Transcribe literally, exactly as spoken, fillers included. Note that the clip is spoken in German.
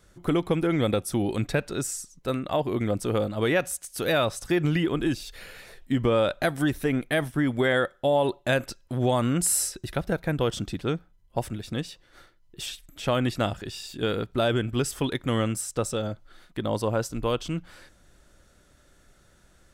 Luke kommt irgendwann dazu und Ted ist dann auch irgendwann zu hören. Aber jetzt, zuerst, reden Lee und ich über Everything, Everywhere, All at Once. Ich glaube, der hat keinen deutschen Titel. Hoffentlich nicht. Ich schaue nicht nach. Ich äh, bleibe in blissful ignorance, dass er genauso heißt im Deutschen.